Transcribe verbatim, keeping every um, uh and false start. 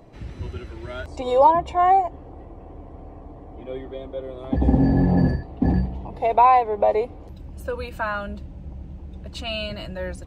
A little bit of a rut. Do you want to try it? You know your van better than I do. Okay, bye everybody. So we found a chain and there's a